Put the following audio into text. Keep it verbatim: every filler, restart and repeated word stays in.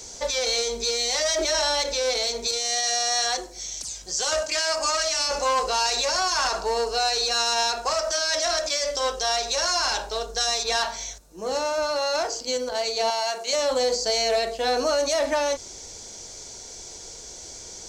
Запрягая Бога я, Бога я, куда люди туда я, туда я. Масляная белая сыра, чему не жаль.